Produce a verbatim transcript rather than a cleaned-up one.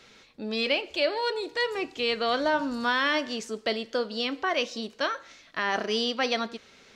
Miren qué bonita me quedó la Maggie. Su pelito bien parejito. Arriba ya no tiene